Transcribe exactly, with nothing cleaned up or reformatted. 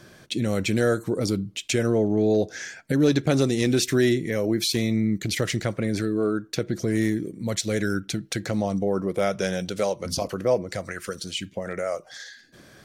you know, a generic, as a general rule, it really depends on the industry. You know, we've seen construction companies who were typically much later to, to come on board with that than a development, software development company, for instance, you pointed out.